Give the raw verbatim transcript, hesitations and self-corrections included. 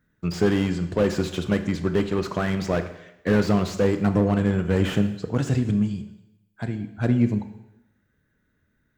and cities and places just make these ridiculous claims like Arizona State, number one in innovation. So what does that even mean? How do you, how do you even